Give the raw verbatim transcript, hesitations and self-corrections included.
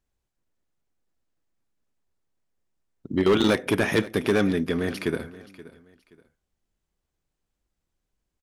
بيقول لك كده حتة كده من الجمال كده.